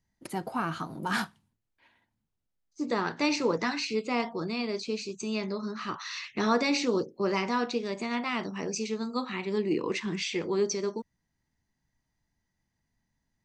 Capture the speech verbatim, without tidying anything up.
在跨行吧。是的，但是我当时在国内的确实经验都很好，然后但是我我来到这个加拿大的话，尤其是温哥华这个旅游城市，我就觉得工